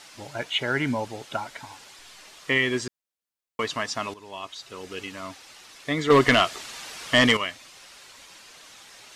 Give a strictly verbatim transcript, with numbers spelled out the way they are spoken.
at charity mobile dot com. Hey, this is voice might sound a little off still, but you know, things are looking up. Anyway.